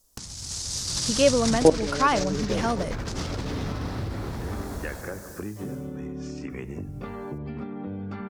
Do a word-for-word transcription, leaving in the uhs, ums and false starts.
He gave a lamentable cry when he beheld it.